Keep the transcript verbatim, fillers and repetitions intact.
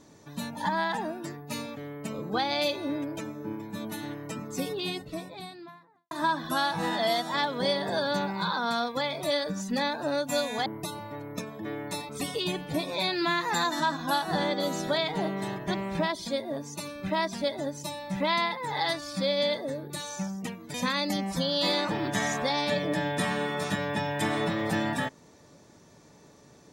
away deep in my heart. I will always know the way. Deep in my heart is where the precious, precious, precious Tiny Tim stay.